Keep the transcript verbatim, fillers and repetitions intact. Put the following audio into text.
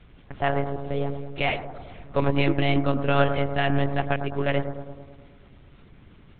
Esta vez veamos qué hay. Como siempre, en control están nuestras particulares